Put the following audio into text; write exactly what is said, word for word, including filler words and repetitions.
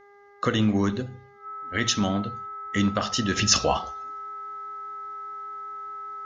Collingwood, Richmond et une partie de Fitzroy.